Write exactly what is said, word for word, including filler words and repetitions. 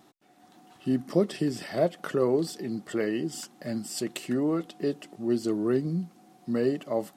He put his head close in place and secured it with a ring made of